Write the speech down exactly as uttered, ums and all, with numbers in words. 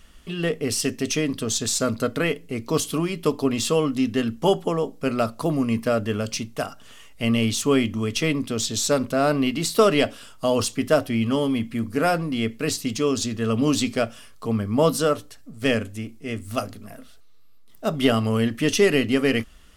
millesettecentosessantatré è costruito con i soldi del popolo per la comunità della città e nei suoi duecentosessanta anni di storia ha ospitato i nomi più grandi e prestigiosi della musica come Mozart, Verdi e Wagner. Abbiamo il piacere di avere